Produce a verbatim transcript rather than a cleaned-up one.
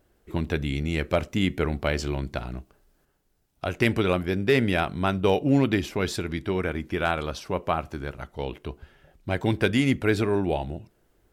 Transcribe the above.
i contadini e partì per un paese lontano. Al tempo della vendemmia mandò uno dei suoi servitori a ritirare la sua parte del raccolto, ma i contadini presero l'uomo,